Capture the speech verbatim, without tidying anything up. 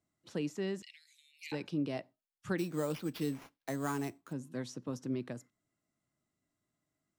places that can get pretty gross, which is ironic because they're supposed to make us